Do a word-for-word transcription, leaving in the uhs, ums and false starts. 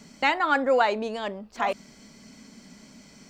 แน่นอนรวยมีเงินใช้